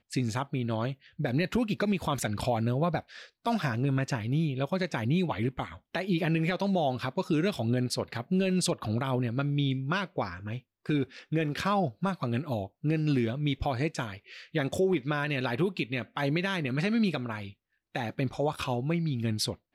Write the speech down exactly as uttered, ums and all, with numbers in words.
สินทรัพย์มีน้อยแบบนี้ธุรกิจก็มีความสั่นคลอนเนอะว่าแบบต้องหาเงินมาจ่ายหนี้แล้วก็จะจ่ายหนี้ไหวหรือเปล่าแต่อีกอันนึงที่เราต้องมองครับก็คือเรื่องของเงินสดครับเงินสดของเราเนี่ยมันมีมากกว่าไหมคือเงินเข้ามากกว่าเงินออกเงินเหลือมีพอใช้จ่ายอย่างโควิดมาเนี่ยหลายธุรกิจเนี่ยไปไม่ได้เนี่ยไม่ใช่ไม่มีกำไรแต่เป็นเพราะว่าเขาไม่มีเงินสด